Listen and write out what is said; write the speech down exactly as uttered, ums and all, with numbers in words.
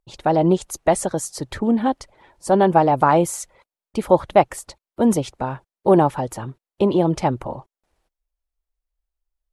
Nicht, weil er nichts Besseres zu tun hat, sondern weil er weiß, die Frucht wächst, unsichtbar, unaufhaltsam, in ihrem Tempo.